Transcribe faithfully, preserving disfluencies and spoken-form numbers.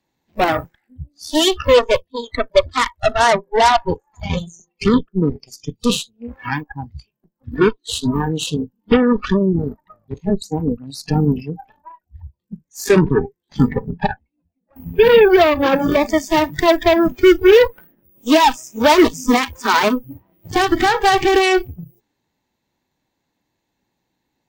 Well, she calls it peak of the cap, and I love it taste. Peak milk is traditionally high quality, rich, nourishing, full cream milk. It helps them grow strong and healthy. Simple peak of the cap. You don't want to let us have cocoa with peak milk? Yes, when it's snack time. Time to come back, Kitty.